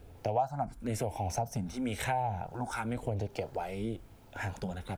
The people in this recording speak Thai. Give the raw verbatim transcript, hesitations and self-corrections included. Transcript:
แต่ว่าสำหรับในส่วนของทรัพย์สินที่มีค่าลูกค้าไม่ควรจะเก็บไว้ห่างตัวนะครับ